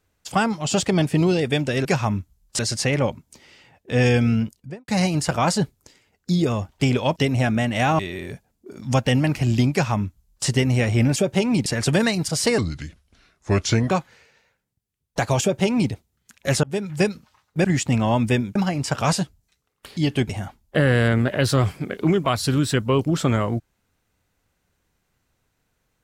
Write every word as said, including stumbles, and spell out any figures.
frem, og så skal man finde ud af, hvem der elsker ham, altså tale om. Øhm, hvem kan have interesse i at dele op den her mand er, øh, hvordan man kan linke ham til den her hændelse. Hvad er penge i det? Altså, hvem er interesseret i det? For jeg tænker, der kan også være penge i det. Altså, hvem, hvem, hvem lysninger om, hvem, hvem har interesse i at dykke her? Øhm, altså, umiddelbart ser det ud til, at både russerne og